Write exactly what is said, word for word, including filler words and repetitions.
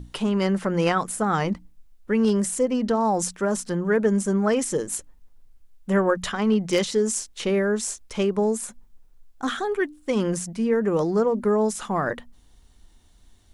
came in from the outside, bringing city dolls dressed in ribbons and laces. There were tiny dishes, chairs, tables, a hundred things dear to a little girl's heart.